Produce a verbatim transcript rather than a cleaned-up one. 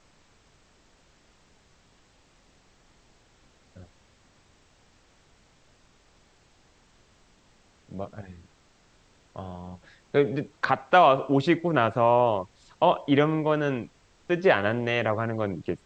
뭐, 에이. 어, 근데 갔다 와- 오시고 나서, 어, 이런 거는 쓰지 않았네라고 하는 건 이렇게